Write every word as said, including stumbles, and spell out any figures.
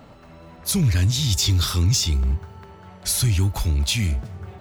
纵然疫情横行，虽有恐惧，